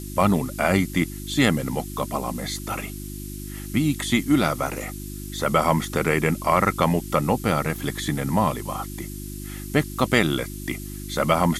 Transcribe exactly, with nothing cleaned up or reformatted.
Panun äiti, siemenmokkapalamestari. Viiksi Yläväre, säbähamstereiden arka, mutta nopea refleksinen maalivahti. Pekka Pelletti, säbähamstereiden